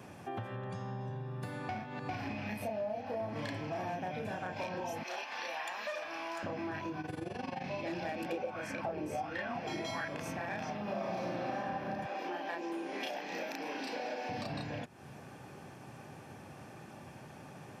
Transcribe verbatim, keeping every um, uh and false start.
Assalamualaikum. Nah, tadi bapak listrik ya rumah ini yang dari D P Desa Polisi yang besar makan